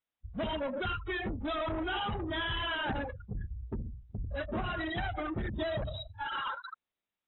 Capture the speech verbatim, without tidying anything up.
Wanna rock and roll all night and party every day.